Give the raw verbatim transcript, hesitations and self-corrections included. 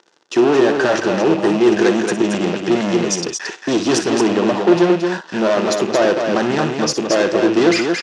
Теория каждой науки имеет границы применимости. И если мы ее находим, наступает момент, наступает рубеж,